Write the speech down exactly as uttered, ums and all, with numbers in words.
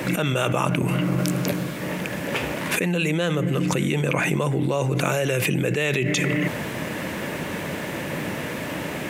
أما بعد، فإن الإمام ابن القيم رحمه الله تعالى في المدارج